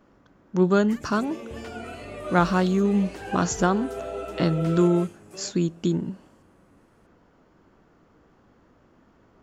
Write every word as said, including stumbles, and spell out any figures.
Ruben Pang, Rahayu Mahzam, and Lu Suitin.